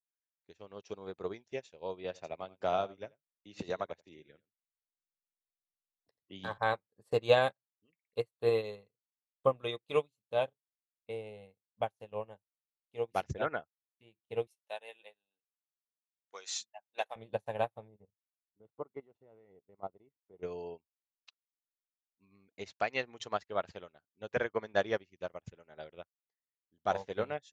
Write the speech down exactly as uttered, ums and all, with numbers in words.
que son ocho o nueve provincias, Segovia, Salamanca, Ávila, y se llama Castilla y León. Y, Ajá, sería, este, por ejemplo, yo quiero visitar eh, Barcelona. Quiero visitar, ¿Barcelona? Sí, quiero visitar el, el- Pues la, la, fami- la Sagrada Familia. no es porque yo sea de, de Madrid, pero mm, España es mucho más que Barcelona. No te recomendaría visitar Barcelona, la verdad. Ok. Barcelona es